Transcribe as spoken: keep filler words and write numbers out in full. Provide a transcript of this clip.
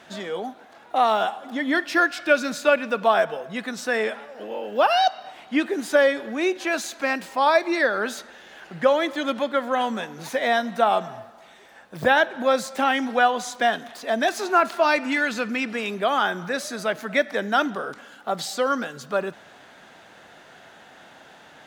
you. Uh, your, your church doesn't study the Bible. You can say, what? You can say, we just spent five years going through the book of Romans, and um, that was time well spent. And this is not five years of me being gone. This is, I forget the number of sermons, but it